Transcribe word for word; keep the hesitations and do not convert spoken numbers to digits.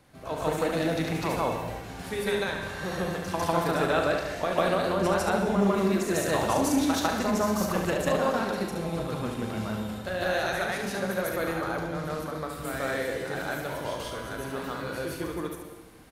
Auch auf Energy Punkt t v. Vielen Dank. Traumhaft, dass ihr da seid. Euer neues Album ist jetzt draußen. Schreibt ihr den Song komplett selber oder habt ihr jetzt irgendwie noch geholfen mit ihm? Also eigentlich haben wir das bei dem Album noch gemacht, bei den Alben davor auch schon. Also wir haben viel produziert.